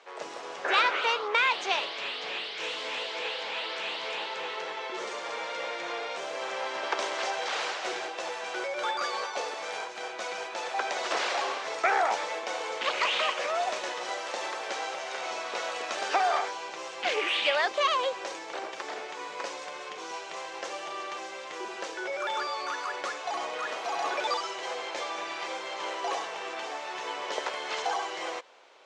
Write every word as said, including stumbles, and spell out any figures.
Death and magic! Still okay.